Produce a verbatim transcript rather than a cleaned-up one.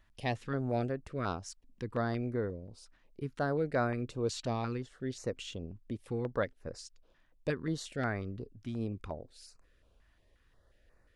Catherine wanted to ask the Graham girls if they were going to a stylish reception before breakfast, but restrained the impulse.